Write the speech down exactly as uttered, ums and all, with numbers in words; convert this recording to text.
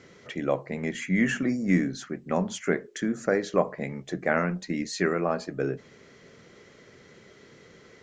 Priority locking is usually used with non-strict two-phase locking to guarantee serializability.